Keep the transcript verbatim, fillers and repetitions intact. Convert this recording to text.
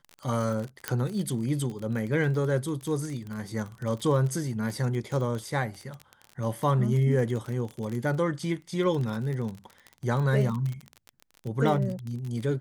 呃，可能一组一组的，每个人都在做做自己那项，然后做完自己那项就跳到下一项，然后放着音乐就很有活力，但都是肌肌肉男那种洋男对洋女。我不知道你对你你这